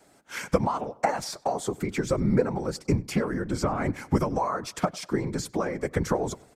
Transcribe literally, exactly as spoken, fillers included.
The Model S also features a minimalist interior design with a large touchscreen display that controls